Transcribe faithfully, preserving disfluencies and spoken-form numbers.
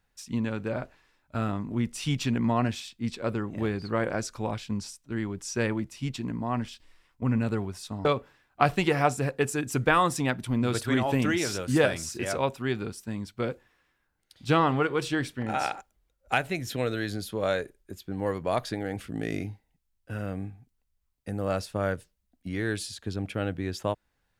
you know, that um, we teach and admonish each other yes. with, right? As Colossians three would say, we teach and admonish one another with song. So I think it has to, it's it's a balancing act between those between three all things. Three of those yes, things. Yes, it's yep. all three of those things. But John, what, what's your experience? Uh, I think it's one of the reasons why it's been more of a boxing ring for me um, in the last five years is because I'm trying to be as thoughtful.